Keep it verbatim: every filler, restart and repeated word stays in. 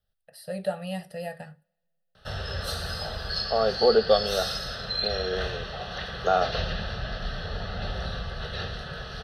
Soy tu amiga, estoy acá. Ay, pobre tu amiga. Eh, nada.